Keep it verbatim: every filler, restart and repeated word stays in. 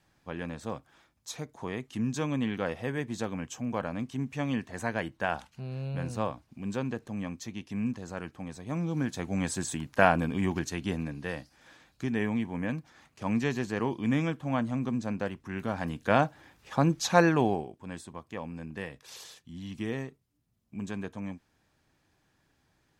관련해서 체코의 김정은 일가의 해외 비자금을 총괄하는 김평일 대사가 있다면서 음. 문 전 대통령 측이 김 대사를 통해서 현금을 제공했을 수 있다는 의혹을 제기했는데 그 내용이 보면 경제 제재로 은행을 통한 현금 전달이 불가하니까 현찰로 보낼 수밖에 없는데 이게 문 전 대통령